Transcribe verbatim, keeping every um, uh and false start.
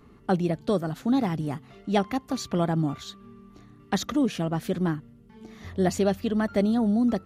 el director de la funerària i el cap dels ploramorts. Scrooge el va firmar. La seva firma tenia un munt de